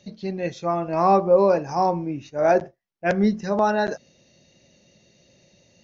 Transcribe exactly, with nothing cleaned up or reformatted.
که نشانه‌ها به او الهام می‌شود و می‌تواند